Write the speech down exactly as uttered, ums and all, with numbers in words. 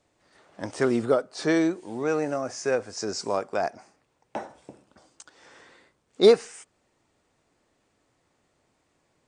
until you've got two really nice surfaces like that. If